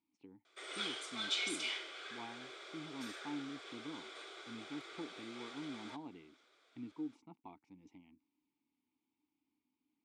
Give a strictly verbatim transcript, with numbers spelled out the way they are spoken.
He had seen too. Why, he had on his fine lace jabot, and his dress coat that he wore only on holidays, and his gold snuff-box in his hand.